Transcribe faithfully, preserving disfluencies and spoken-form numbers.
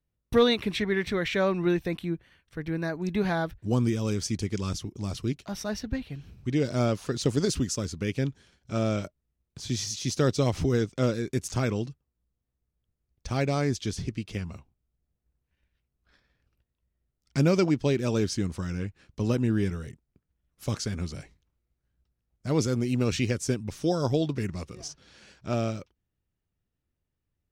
brilliant contributor to our show, and really thank you for doing that. We do have won the L A F C ticket last last week. A slice of bacon. We do. Uh, for, so for this week's slice of bacon, uh, so she, she starts off with uh, it's titled "Tie Dye is Just Hippie Camo." I know that we played L A F C on Friday, but let me reiterate: fuck San Jose. That was in the email she had sent before our whole debate about this. Yeah. Uh,